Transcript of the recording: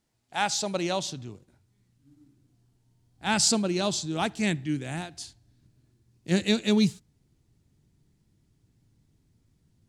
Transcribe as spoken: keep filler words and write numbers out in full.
Ask somebody else to do it. Ask somebody else to do it. I can't do that. And, and, and we